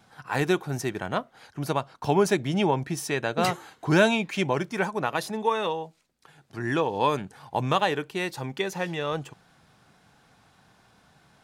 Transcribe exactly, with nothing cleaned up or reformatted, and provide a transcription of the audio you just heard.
아이돌 컨셉이라나? 그러면서 막 검은색 미니 원피스에다가 고양이 귀 머리띠를 하고 나가시는 거예요. 물론 엄마가 이렇게 젊게 살면 좋...